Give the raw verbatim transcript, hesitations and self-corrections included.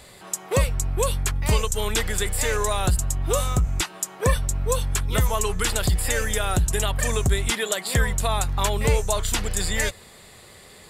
Hey, pull up on niggas, they terrorized. Left my little bitch, now she teary-eyed. Then I pull up and eat it like cherry pie. I don't know about you, but this year